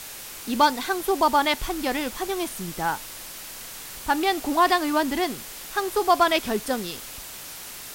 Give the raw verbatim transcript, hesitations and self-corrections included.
이번 항소법원의 판결을 환영했습니다. 반면 공화당 의원들은 항소법원의 결정이